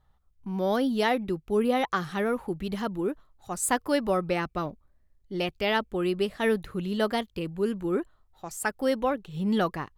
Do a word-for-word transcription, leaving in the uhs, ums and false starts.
মই ইয়াৰ দুপৰীয়াৰ আহাৰৰ সুবিধাবোৰ সঁচাকৈ বৰ বেয়া পাওঁ। লেতেৰা পৰিৱেশ আৰু ধূলি লগা টেবুলবোৰ সঁচাকৈয়ে বৰ ঘিণ লগা।